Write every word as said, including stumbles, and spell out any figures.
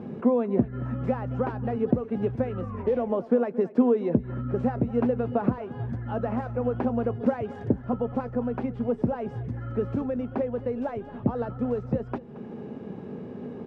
Screwing you, got dropped, now you're broken, you're famous. It almost feel like there's two of you, cause half of you living for hype, other half know it come with a price. Humble pie come and get you a slice, cause too many pay with their life. All I do is just